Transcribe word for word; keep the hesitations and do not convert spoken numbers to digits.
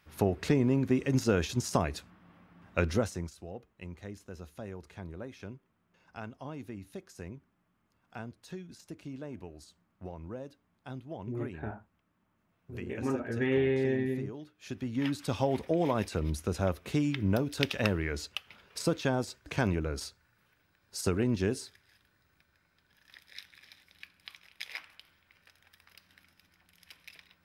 for cleaning the insertion site, a dressing swab in case there's a failed cannulation, an I V fixing, and two sticky labels, one red and one green. The aseptic clean field should be used to hold all items that have key no-touch areas, such as cannulas, syringes,